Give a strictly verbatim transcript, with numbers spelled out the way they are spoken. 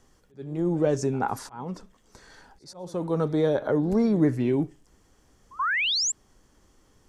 the new resin that I've found. It's also going to be a, a re-review